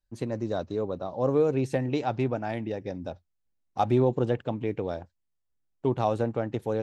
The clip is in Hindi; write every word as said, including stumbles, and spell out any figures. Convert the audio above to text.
कौन सी नदी जाती है वो बता। और वो रिसेंटली अभी बना है इंडिया के अंदर, अभी वो प्रोजेक्ट कंप्लीट हुआ है टू थाउजेंड ट्वेंटी फोर